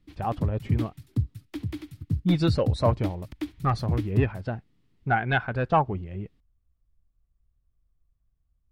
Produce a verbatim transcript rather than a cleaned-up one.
夹出来取暖。一只手烧焦了，那时候爷爷还在，奶奶还在照顾爷爷。